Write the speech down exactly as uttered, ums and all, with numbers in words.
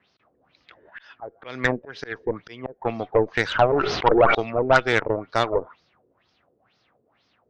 Actualmente se desempeña como concejal por la comuna de Rancagua.